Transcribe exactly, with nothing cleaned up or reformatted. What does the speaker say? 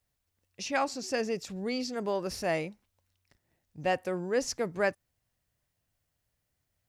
She also says it's reasonable to say that the risk of Brett